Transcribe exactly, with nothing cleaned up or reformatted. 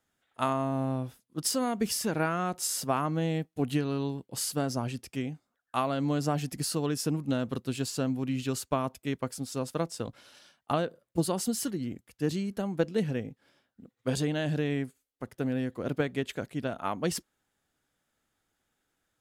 A docela bych se rád s vámi podělil o své zážitky, ale moje zážitky jsou velice nudné, protože jsem odjížděl zpátky, pak jsem se zase vracel. Ale pozval jsem si lidi, kteří tam vedli hry, veřejné hry, pak tam měli jako RPGčka a mají